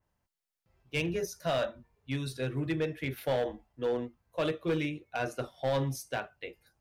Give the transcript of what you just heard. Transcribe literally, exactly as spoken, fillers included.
Genghis Khan used a rudimentary form known colloquially as the Horns tactic.